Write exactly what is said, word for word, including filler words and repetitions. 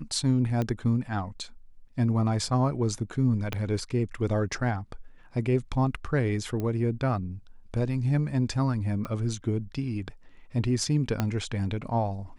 soon had the 'coon out, and when I saw it was the 'coon that had escaped with our trap, I gave Pont praise for what he had done, petting him and telling him of his good deed, and he seemed to understand it all.